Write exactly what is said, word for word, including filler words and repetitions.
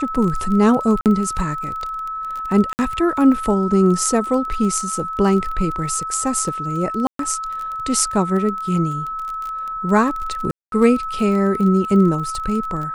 Mister Booth now opened his packet, and after unfolding several pieces of blank paper successively, at last discovered a guinea, wrapped with great care in the inmost paper.